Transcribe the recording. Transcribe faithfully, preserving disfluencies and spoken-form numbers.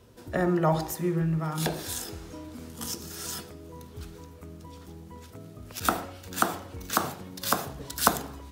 ähm, Lauchzwiebeln waren.